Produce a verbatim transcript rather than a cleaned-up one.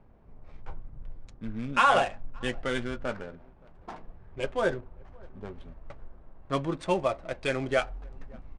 Mhm. Ale! Jak pojedeš letadel? Nepojedu. Dobře. No budu couvat, ať to jenom udělá.